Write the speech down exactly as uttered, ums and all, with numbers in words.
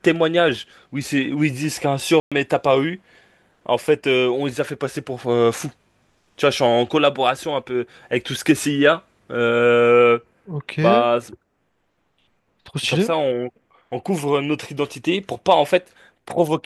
témoignage où ils, c'est- où ils disent qu'un surhomme est apparu, en fait, euh, on les a fait passer pour euh, fous. Tu vois, je suis en collaboration un peu avec tout ce que c'est I A. Euh, Ok, bah, trop comme stylé. ça, on, on couvre notre identité pour pas, en fait, provoquer